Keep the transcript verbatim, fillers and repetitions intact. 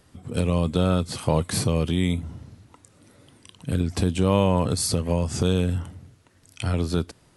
ارادت، خاکساری، التجا، استغاثه، عرض